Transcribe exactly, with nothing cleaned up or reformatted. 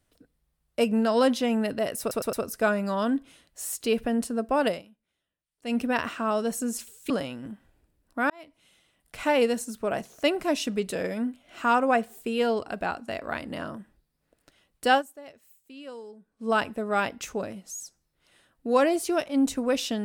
acknowledging that that's what's, what's, what's going on, step into the body. Think about how this is feeling, right? Okay, this is what I think I should be doing. How do I feel about that right now? Does that feel like the right choice? What is your intuition